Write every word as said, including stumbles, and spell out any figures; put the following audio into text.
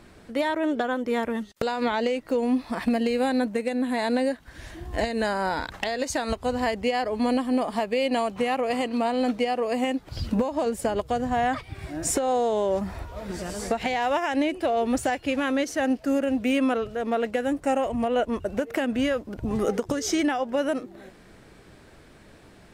ديارون دران ديارون السلام عليكم أحمد ليبان الدجن هاي أنا أنا علشان لقد هاي ديار أمنا هنو هبينا وديار وإهن مالنا ديار وإهن بوهل سالقد هاي so waxyaabaha nito masaakiima meeshan tuuran biyo mal gadan karo dadkan biyo duqooshiina u badan